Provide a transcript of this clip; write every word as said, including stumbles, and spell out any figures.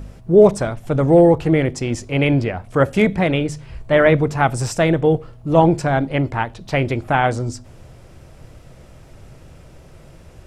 Water for the rural communities in India. For a few pennies, they are able to have a sustainable, long-term impact, changing thousands